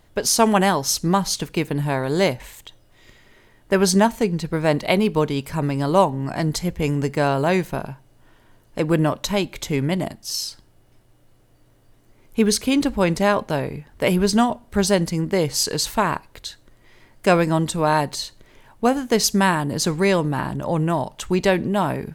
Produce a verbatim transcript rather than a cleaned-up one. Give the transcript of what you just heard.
but someone else must have given her a lift. There was nothing to prevent anybody coming along and tipping the girl over. It would not take two minutes. He was keen to point out, though, that he was not presenting this as fact, going on to add, "Whether this man is a real man or not, we don't know,